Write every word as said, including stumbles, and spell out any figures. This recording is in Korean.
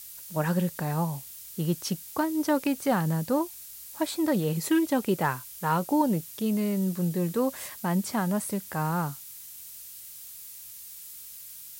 뭐라 그럴까요? 이게 직관적이지 않아도 훨씬 더 예술적이다 라고 느끼는 분들도 많지 않았을까.